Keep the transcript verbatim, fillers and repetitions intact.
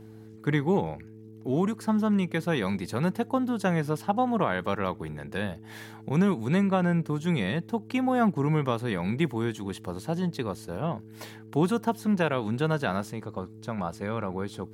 그리고 오육삼삼님께서 영디, 저는 태권도장에서 사범으로 알바를 하고 있는데 오늘 운행 가는 도중에 토끼 모양 구름을 봐서 영디 보여주고 싶어서 사진 찍었어요. 보조 탑승자라 운전하지 않았으니까 걱정 마세요 라고 해주셨고,